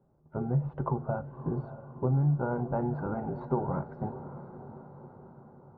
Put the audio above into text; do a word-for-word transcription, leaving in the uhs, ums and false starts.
For mystical purposes, women burn benzo in the storax in